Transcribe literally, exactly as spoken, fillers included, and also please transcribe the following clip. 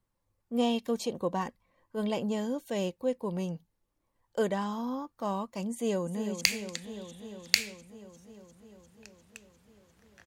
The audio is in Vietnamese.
Nghe câu chuyện của bạn, Hương lại nhớ về quê của mình. Ở đó có cánh diều nơi